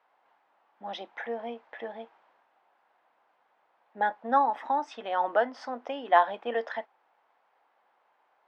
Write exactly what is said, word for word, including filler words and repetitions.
Moi, j'ai pleuré, pleuré. Maintenant, en France, il est en bonne santé, il a arrêté le traitement.